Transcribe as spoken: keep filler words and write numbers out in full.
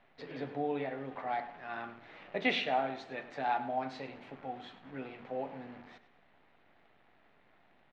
He's a ball, he had a real crack. Um, it just shows that uh, mindset in football is really important. And